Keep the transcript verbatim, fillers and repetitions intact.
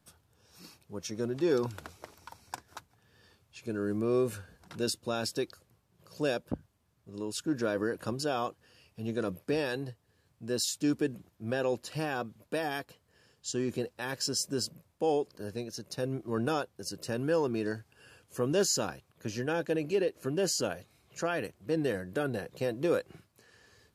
what you're going to do is you're going to remove this plastic clip with a little screwdriver. It comes out, and you're going to bend this stupid metal tab back so you can access this bolt. I think it's a ten or nut. It's a ten millimeter from this side, because you're not going to get it from this side. Tried it, been there, done that, can't do it.